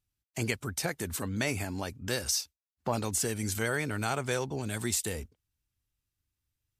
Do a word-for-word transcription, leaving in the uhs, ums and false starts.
and get protected from mayhem like this. Bundled savings variant are not available in every state.